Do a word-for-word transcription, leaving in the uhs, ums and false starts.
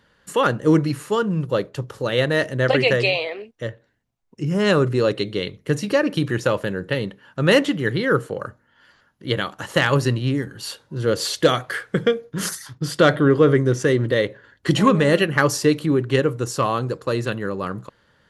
Fun. It would be fun, like to plan it and Like a everything. game. Yeah, yeah, it would be like a game because you got to keep yourself entertained. Imagine you're here for, you know, a thousand years, just stuck, stuck reliving the same day. Could you Oh imagine how sick you would get of the song that plays on your alarm clock?